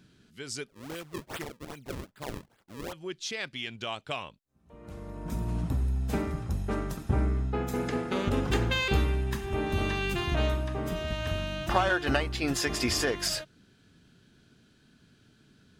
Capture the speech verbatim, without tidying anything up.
Visit live with champion dot com. live with champion dot com. Prior to nineteen sixty-six,